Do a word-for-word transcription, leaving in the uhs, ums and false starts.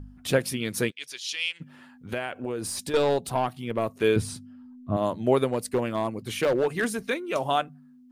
texting and saying it's a shame that was still talking about this uh, more than what's going on with the show. Well, here's the thing, Johan.